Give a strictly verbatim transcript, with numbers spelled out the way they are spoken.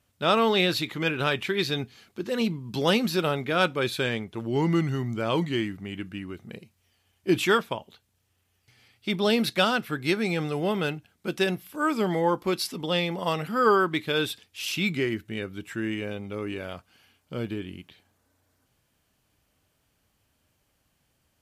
Not only has he committed high treason, but then he blames it on God by saying, "The woman whom thou gave me to be with me. It's your fault." He blames God for giving him the woman, but then furthermore puts the blame on her because she gave me of the tree, and oh yeah, I did eat.